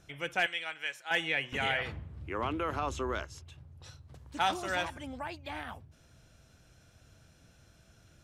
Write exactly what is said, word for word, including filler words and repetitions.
The timing on this. Ay, ay, ay. You're under house arrest. The house arrest. Happening right now.